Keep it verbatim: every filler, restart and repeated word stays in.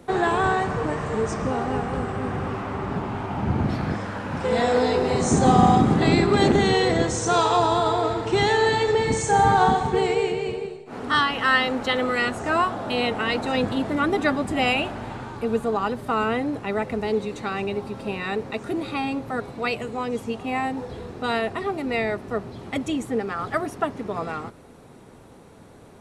Killing me softly with his song, killing me softly. Hi, I'm Jenna Marasco, and I joined Ethan on the dribble today. It was a lot of fun. I recommend you trying it if you can. I couldn't hang for quite as long as he can, but I hung in there for a decent amount, a respectable amount.